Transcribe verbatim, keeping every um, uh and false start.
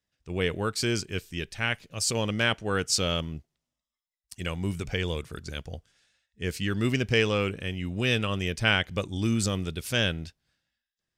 The way it works is if the attack, so on a map where it's, um, you know, move the payload, for example, if you're moving the payload and you win on the attack but lose on the defend,